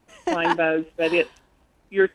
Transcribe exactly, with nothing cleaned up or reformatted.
flying bugs, but it's you're